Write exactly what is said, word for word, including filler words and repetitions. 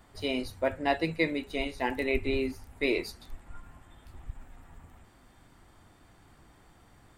change, but nothing can be changed until it is faced.